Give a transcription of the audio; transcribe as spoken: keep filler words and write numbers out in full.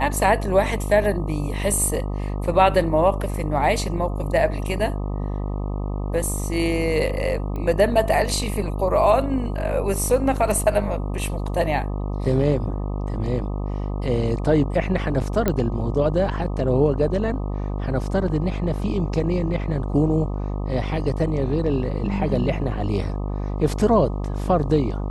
نعم، ساعات الواحد فعلا بيحس في بعض المواقف انه عايش الموقف ده قبل كده، بس آه، مادام ما اتقالش في القرآن آه، والسنة، خلاص انا م- مش مقتنعة. تمام. تمام. آه طيب احنا هنفترض الموضوع ده حتى لو هو جدلا، هنفترض ان احنا في امكانية ان احنا نكونوا آه حاجة تانية غير ال- الحاجة اللي احنا عليها. افتراض فرضية.